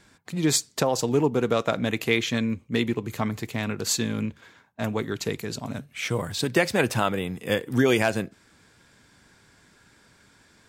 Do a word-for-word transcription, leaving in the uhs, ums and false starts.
Could you just tell us a little bit about that medication? Maybe it'll be coming to Canada soon, and what your take is on it. Sure. So dexmedetomidine it really hasn't